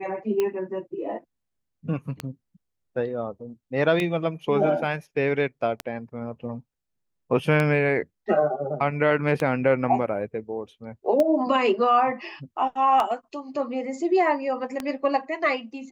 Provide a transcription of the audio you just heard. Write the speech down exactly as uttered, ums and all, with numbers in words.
Clear कर देती है। सही बात है। मेरा भी मतलब सोशल साइंस फेवरेट था टेंथ में, मतलब उसमें मेरे हंड्रेड में से हंड्रेड नंबर आए थे बोर्ड्स में। ओह माय गॉड, तुम तो मेरे से भी आगे हो। मतलब मेरे को लगता है नाइन्टी